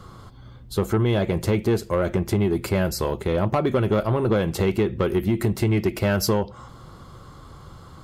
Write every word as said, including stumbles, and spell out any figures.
So for me, I can take this or I continue to cancel. Okay, I'm probably going to go, I'm going to go ahead and take it, but if you continue to cancel,